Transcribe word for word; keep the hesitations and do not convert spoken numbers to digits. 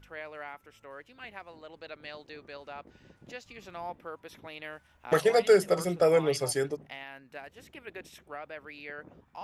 trailer after storage, you might have a little bit of mildew build up. Just use an all-purpose cleaner. Uh, Imagínate estar sentado en los asientos. And uh, just give it a good scrub every year.